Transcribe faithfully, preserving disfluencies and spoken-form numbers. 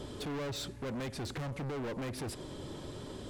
to us, what makes us comfortable, what makes us